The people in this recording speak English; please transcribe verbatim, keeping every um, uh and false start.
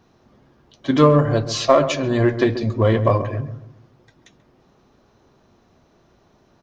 Tudor had such an irritating way about him.